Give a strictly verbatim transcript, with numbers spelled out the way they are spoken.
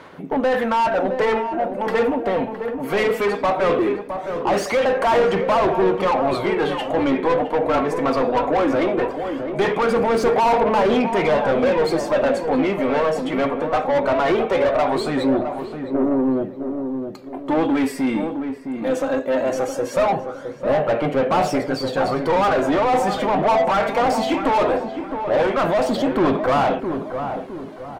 Não deve nada, não tem, não deve, não tem. Veio, fez o papel dele. A esquerda caiu de pau, eu coloquei alguns vídeos, a gente comentou, vou procurar ver se tem mais alguma coisa ainda. Depois eu vou ver se eu coloco na íntegra também, não sei se vai estar disponível, né? Mas se tiver, eu vou tentar colocar na íntegra para vocês o, o, todo esse, essa, essa sessão, né? Para quem tiver paciência de assistir às oito horas. Eu assisti uma boa parte, quero assistir toda. Eu ainda vou assistir tudo, claro.